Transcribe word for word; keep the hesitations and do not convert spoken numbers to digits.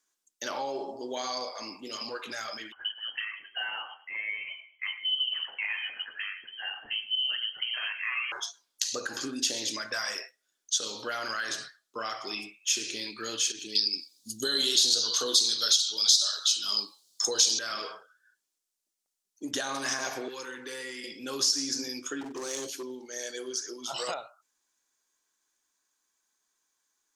And all the while I'm, you know, I'm working out, maybe. But completely changed my diet. So brown rice, broccoli, chicken, grilled chicken, variations of a protein, a vegetable, and a starch, you know, portioned out. A gallon and a half of water a day, no seasoning, pretty bland food, man. It was, it was rough.